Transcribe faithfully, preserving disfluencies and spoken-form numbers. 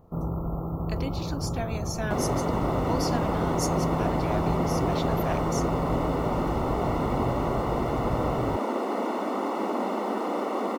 A digital stereo sound system also enhances Planetarium's special effects.